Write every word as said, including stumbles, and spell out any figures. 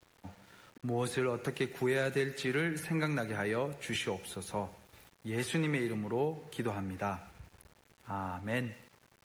무엇을 어떻게 구해야 될지를 생각나게 하여 주시옵소서. 예수님의 이름으로 기도합니다. 아멘.